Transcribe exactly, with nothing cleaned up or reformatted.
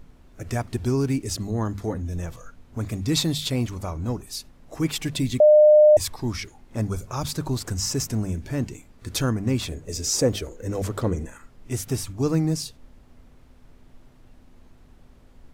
Adaptability is more important than ever. When conditions change without notice, quick strategic is crucial. And with obstacles consistently impending, determination is essential in overcoming them. It's this willingness